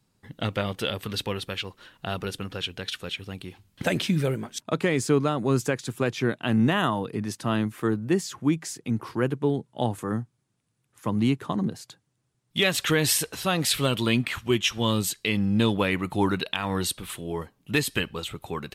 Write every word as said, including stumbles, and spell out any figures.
about uh, for the spoiler special, uh, but it's been a pleasure. Dexter Fletcher, thank you. Thank you very much. Okay, so that was Dexter Fletcher, and now it is time for this week's incredible offer from The Economist. Yes, Chris, thanks for that link, which was in no way recorded hours before this bit was recorded.